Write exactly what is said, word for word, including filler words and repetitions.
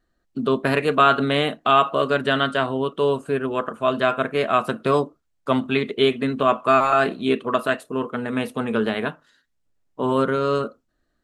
दोपहर के बाद में आप अगर जाना चाहो तो फिर वाटरफॉल जा करके आ सकते हो। कंप्लीट एक दिन तो आपका ये थोड़ा सा एक्सप्लोर करने में इसको निकल जाएगा। और